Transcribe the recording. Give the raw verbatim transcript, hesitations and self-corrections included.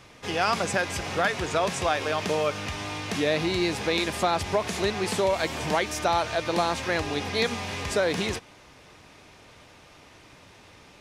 Kiyama's had some great results lately on board. Yeah, he has been a fast. Brock Flynn, we saw a great start at the last round with him. So here's